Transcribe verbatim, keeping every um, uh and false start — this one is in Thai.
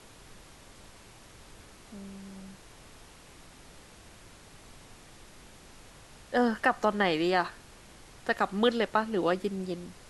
เออกลับตอนไหนดีอะจะกลับมืดเลยปะหรือว่าเย็นเย็น